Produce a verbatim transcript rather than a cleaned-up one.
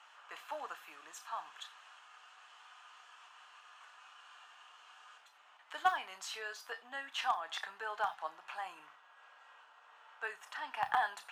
before the fuel is pumped. The line ensures that no charge can build up on the plane. Both tanker and